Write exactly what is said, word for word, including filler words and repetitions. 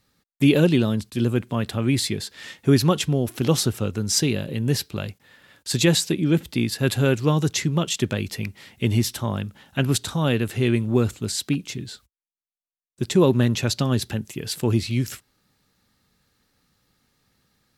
The early lines delivered by Tiresias, who is much more philosopher than seer in this play, suggest that Euripides had heard rather too much debating in his time and was tired of hearing worthless speeches. The two old men chastise Pentheus for his youth.